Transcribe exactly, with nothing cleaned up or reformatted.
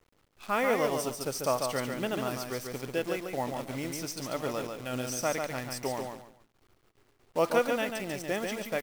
Higher levels of testosterone minimize risk of a deadly form of immune system overload known as cytokine storm. While COVID nineteen has damaging effects